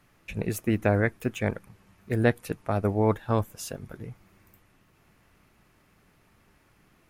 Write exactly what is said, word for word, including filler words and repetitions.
is the Director General, elected by the World Health Assembly.